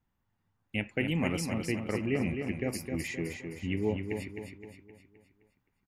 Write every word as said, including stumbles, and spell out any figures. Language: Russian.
Необходимо рассмотреть проблему, препятствующую его эффективности.